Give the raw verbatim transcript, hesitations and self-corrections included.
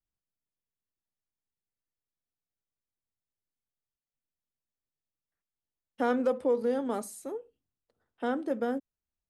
Hem depollayamazsın hem de ben